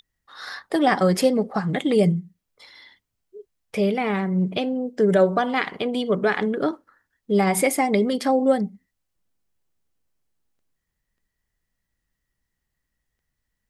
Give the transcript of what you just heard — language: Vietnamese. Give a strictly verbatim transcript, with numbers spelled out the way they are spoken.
tức là ở trên một khoảng đất liền. Thế là em từ đầu Quan Lạn em đi một đoạn nữa là sẽ sang đến Minh Châu luôn.